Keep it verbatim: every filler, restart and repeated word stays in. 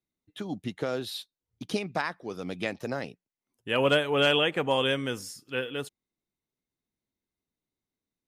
too, because he came back with him again tonight. Yeah, what I what I like about him is let's